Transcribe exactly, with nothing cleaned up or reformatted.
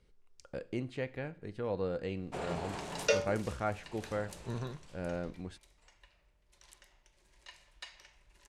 uh, inchecken. Weet je wel, we hadden één uh, hand, een ruim bagagekoffer. Mm-hmm. Uh, moest